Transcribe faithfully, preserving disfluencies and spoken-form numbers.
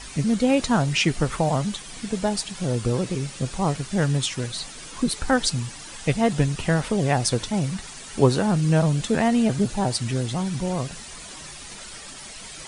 In the daytime she performed, to the best of her ability, the part of her mistress, whose person, it had been carefully ascertained, was unknown to any of the passengers on board.